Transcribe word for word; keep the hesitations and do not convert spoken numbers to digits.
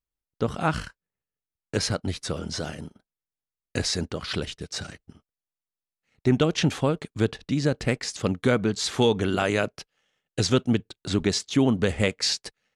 Doch ach, es hat nicht sollen sein. Es sind doch schlechte Zeiten. Dem deutschen Volk wird dieser Text von Goebbels vorgeleiert, es wird mit Suggestion behext,